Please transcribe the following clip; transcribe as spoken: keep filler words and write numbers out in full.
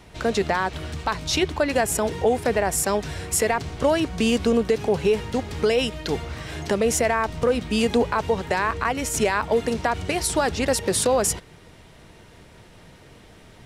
Candidato, partido, coligação ou federação será proibido no decorrer do pleito. Também será proibido abordar, aliciar ou tentar persuadir as pessoas